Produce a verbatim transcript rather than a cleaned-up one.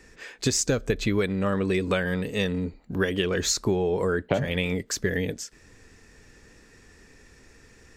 Just stuff that you wouldn't normally learn in regular school or okay. training experience.